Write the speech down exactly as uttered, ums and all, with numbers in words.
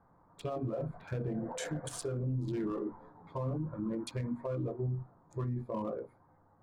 Turn left, heading two seven zero, climb and maintain flight level three five.